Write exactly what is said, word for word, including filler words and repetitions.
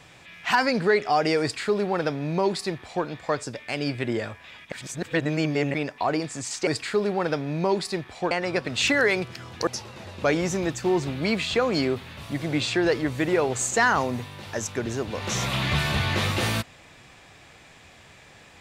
Having great audio is truly one of the most important parts of any video. The audience's is truly one of the most important. Standing up and cheering, or by using the tools we've shown you, you can be sure that your video will sound as good as it looks.